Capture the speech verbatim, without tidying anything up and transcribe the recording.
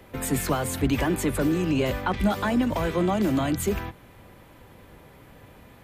Accessoires für die ganze Familie ab nur einem Euro neunundneunzig